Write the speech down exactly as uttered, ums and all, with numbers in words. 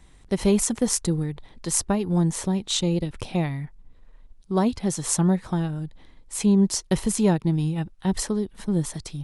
The face of the steward, despite one slight shade of care, light as a summer cloud, seemed a physiognomy of absolute felicity.